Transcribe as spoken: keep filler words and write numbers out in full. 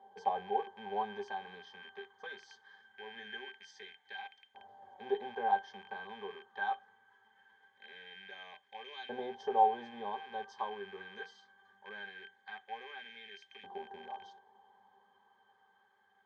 this artboard we want this animation to take place. What we'll do is say tap. In the interaction panel, go to tap, and uh, auto animate should always be on. That's how we're doing this. Auto animate, uh, auto animate is pretty cool to be honest.